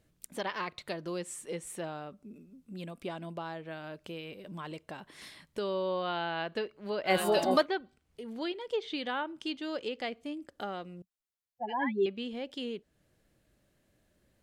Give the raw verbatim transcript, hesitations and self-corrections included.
ज़रा एक्ट कर दो इस इस यू नो पियानो बार के मालिक का। तो uh, तो वो uh, मतलब वही ना कि श्री राम की जो एक आई थिंक कला ये भी है कि